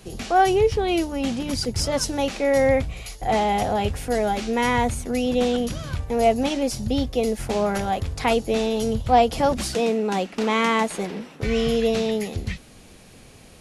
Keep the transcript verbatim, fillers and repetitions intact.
Well, usually we do Success Maker, uh, like for like math, reading, and we have Mavis Beacon for like typing, like helps in like math and reading and